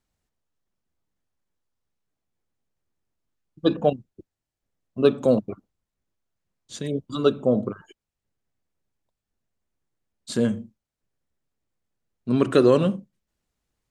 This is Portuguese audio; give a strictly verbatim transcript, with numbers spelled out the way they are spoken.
Onde é que compra? Onde é que compra? Sim, mas onde é que compra? Sim. No Mercadona?